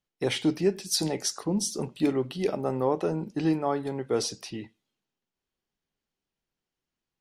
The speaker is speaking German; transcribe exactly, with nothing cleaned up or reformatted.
Er studierte zunächst Kunst und Biologie an der Northern Illinois University.